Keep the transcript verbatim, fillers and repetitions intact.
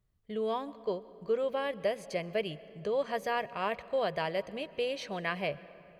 लुऔंग को गुरुवार दस जनवरी, दो हजार आठ को अदालत में पेश होना है।